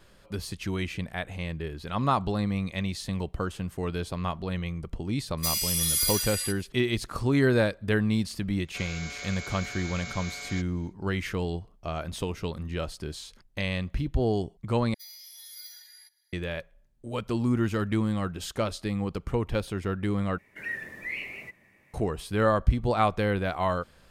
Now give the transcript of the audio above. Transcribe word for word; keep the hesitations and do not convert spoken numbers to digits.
the situation at hand is. And I'm not blaming any single person for this. I'm not blaming the police. I'm not blaming the protesters. It's clear that there needs to be a change in the country when it comes to racial uh, and social injustice. And people going that what the looters are doing are disgusting, what the protesters are doing are... Of course, there are people out there that are